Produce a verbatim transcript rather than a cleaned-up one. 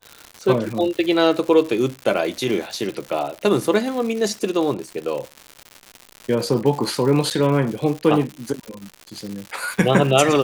そういう基本的なところって打ったら一塁走るとか、多分その辺はみんな知ってると思うんですけど。いや、それ僕それも知らないんで、本当に全部なんですよね。な, なるほど。